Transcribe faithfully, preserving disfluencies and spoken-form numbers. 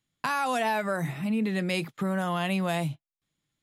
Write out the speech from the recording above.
Ah, whatever. I needed to make Pruno anyway.